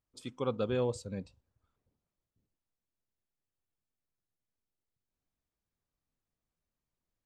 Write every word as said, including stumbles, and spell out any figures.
في الكرة الذهبية هو السنة دي.